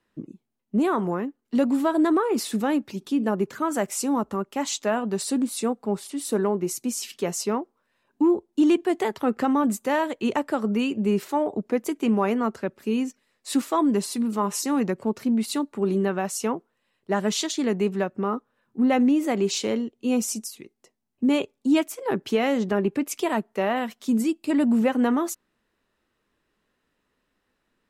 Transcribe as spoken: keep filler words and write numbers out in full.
Néanmoins, le gouvernement est souvent impliqué dans des transactions en tant qu'acheteur de solutions conçues selon des spécifications ou il est peut-être un commanditaire et accordé des fonds aux petites et moyennes entreprises sous forme de subventions et de contributions pour l'innovation, la recherche et le développement ou la mise à l'échelle et ainsi de suite. Mais y a-t-il un piège dans les petits caractères qui dit que le gouvernement